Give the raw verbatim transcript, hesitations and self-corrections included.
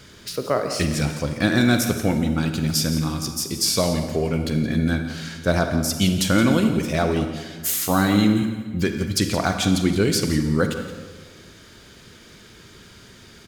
for growth. Exactly. And, and that's the point we make in our seminars. It's it's so important, and, and that, that happens internally with how we frame the, the particular actions we do. So we recognize